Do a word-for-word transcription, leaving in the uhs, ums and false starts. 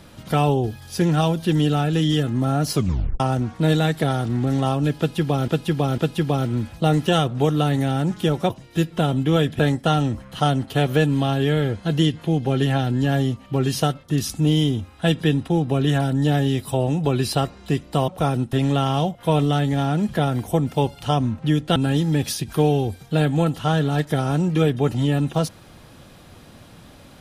เก้าซึ่งเฮาจะมีรายละเอียดมาสุดอ่านในรายการเมืองลาวในปัจจุบันปัจจุบันปัจจุบันหลังจากบทรายงานเกี่ยวกับติดตามด้วยแต่งตั้งท่านเควินไมเออร์อดีตผู้บริหารใหญ่บริษัทดิสนีย์ให้เป็นผู้บริหารใหญ่ของบริษัทติดต่อการเพลงลาวก่อนรายงานการค้นพบถ้ำอยู่ในเม็กซิโกและม่วนท้ายรายการด้วยบทเรียนภาษา